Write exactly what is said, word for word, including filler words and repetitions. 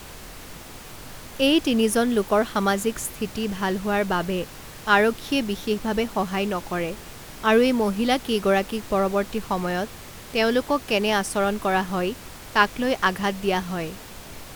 এই তিনিজন লোকৰ সামাজিক স্থিতি ভাল হোৱাৰ বাবে আৰক্ষীয়ে বিশেষভাৱে সহায় নকৰে আৰু এই মহিলা কেইগৰাকীক পৰৱৰ্তী সময়ত তেওঁলোকক কেনে আচৰণ কৰা হয় তাক লৈ আঘাত দিয়া হয়।